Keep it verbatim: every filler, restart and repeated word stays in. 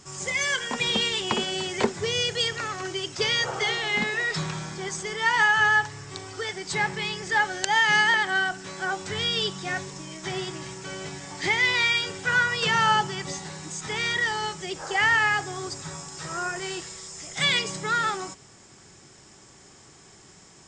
Tell me that we belong together. Dress it up with the trappings of love. I'll be captivated. Hang from your lips instead of the gallows. Party hangs from